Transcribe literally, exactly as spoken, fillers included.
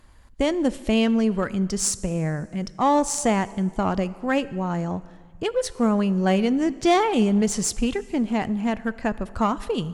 Then the family were in despair, and all sat and thought a great while. It was growing late in the day, and Missus Peterkin hadn't had her cup of coffee.